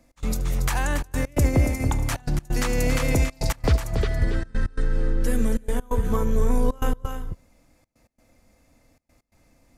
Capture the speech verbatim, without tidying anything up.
Ти мене обманула.